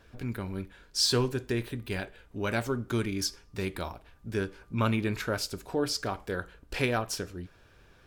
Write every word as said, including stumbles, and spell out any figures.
and going so that they could get whatever goodies they got. The moneyed interest, of course, got their payouts every